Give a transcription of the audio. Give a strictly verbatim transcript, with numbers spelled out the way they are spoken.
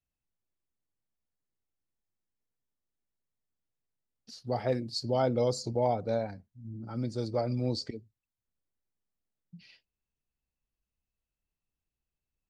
صباع الصباع اللي هو الصباع ده يعني، عامل زي صباع الموز كده.